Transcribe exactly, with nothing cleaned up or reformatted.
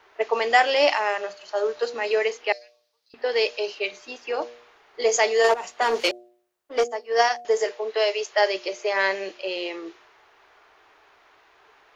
recomendarle a nuestros adultos mayores que hagan un poquito de ejercicio les ayuda bastante. Les ayuda desde el punto de vista de que sean, eh,